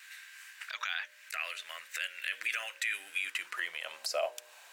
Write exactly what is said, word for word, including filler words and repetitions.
Okay. Dollars a month, and, and we don't do YouTube Premium, so.